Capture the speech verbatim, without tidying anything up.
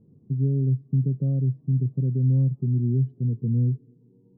Dumnezeule sfinte tare, sfinte fără de moarte, miluiește-ne pe noi.